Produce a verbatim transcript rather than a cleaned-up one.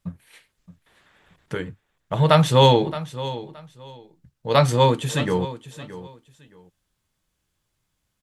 对。然后当时候，我当时候就是有